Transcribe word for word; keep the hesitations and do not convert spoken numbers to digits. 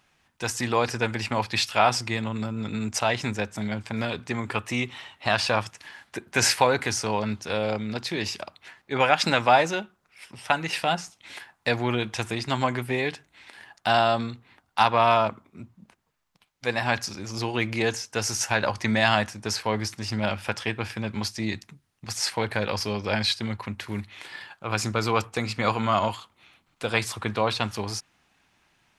dass die Leute dann wirklich mal auf die Straße gehen und ein, ein Zeichen setzen für eine Demokratie, Herrschaft d- des Volkes so. Und ähm, natürlich, überraschenderweise fand ich fast, er wurde tatsächlich nochmal gewählt. Ähm, aber wenn er halt so, so regiert, dass es halt auch die Mehrheit des Volkes nicht mehr vertretbar findet, muss die, muss das Volk halt auch so seine Stimme kundtun. Aber weiß nicht, bei sowas denke ich mir auch immer auch der Rechtsruck in Deutschland so.